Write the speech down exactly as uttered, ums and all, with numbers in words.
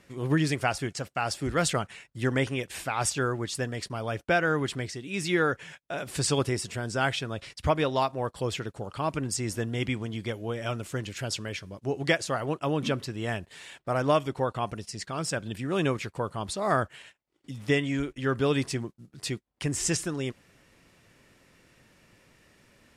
we're using fast food. It's a fast food restaurant. You're making it faster, which then makes my life better, which makes it easier, uh, facilitates the transaction. Like it's probably a lot more closer to core competencies than maybe when you get way on the fringe of transformational. But we'll, we'll get, sorry, I won't, I won't jump to the end, but I love the core competencies concept. And if you really know what your core comps are, then you, your ability to, to consistently